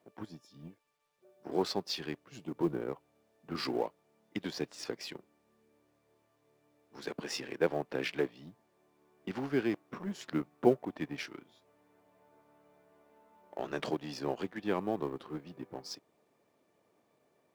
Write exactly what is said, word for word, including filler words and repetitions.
positive, vous ressentirez plus de bonheur, de joie et de satisfaction. Vous apprécierez davantage la vie et vous verrez plus le bon côté des choses. En introduisant régulièrement dans votre vie des pensées